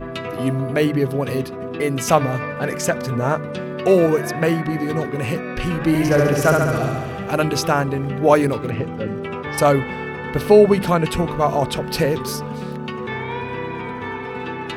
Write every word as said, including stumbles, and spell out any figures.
that you maybe have wanted in summer and accepting that, or it's maybe that you're not going to hit P Bs over December and understanding why you're not going to hit them. So before we kind of talk about our top tips,